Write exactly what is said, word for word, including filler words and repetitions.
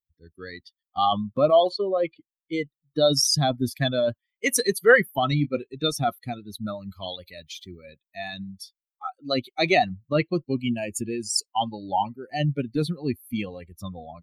They're great. Um, but also, like, it does have this kind of, it's it's very funny, but it does have kind of this melancholic edge to it. And, uh, like, again, like with Boogie Nights, it is on the longer end, but it doesn't really feel like it's on the longer